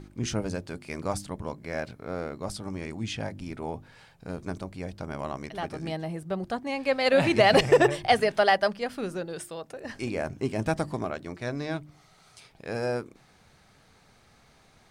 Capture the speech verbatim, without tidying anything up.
műsorvezetőként, gasztroblogger, gasztronómiai újságíró, nem tudom, kihagytam-e valamit. Látod, milyen így... nehéz bemutatni engem röviden? Ezért találtam ki a főzőnő szót. Igen, igen, tehát akkor maradjunk ennél.